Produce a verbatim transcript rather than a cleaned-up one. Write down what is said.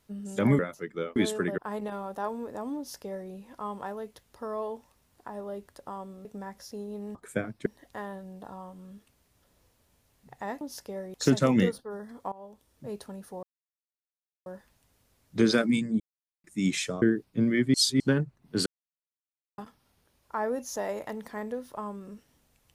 Mm-hmm. That movie graphic though. It's pretty great. I know that one. That one was scary. Um, I liked Pearl. I liked um Maxine. Factor. And um. X was scary. So I tell me. Those were all A twenty-four. Does that mean you like the shocker in movies then? Is that... I would say, and kind of um